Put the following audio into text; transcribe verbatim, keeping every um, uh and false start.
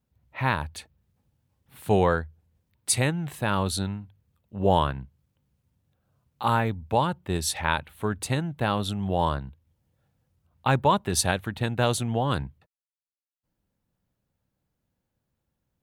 hat for ten thousand won. I bought this hat for ten thousand won. I bought this hat for ten thousand won.